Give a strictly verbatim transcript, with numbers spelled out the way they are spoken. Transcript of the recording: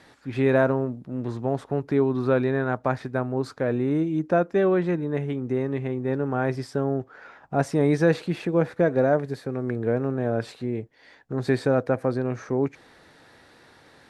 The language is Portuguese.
geraram uns bons conteúdos ali, né, na parte da música ali, e tá até hoje ali, né, rendendo e rendendo mais, e são, assim, a Isa acho que chegou a ficar grávida, se eu não me engano, né, acho que, não sei se ela tá fazendo show,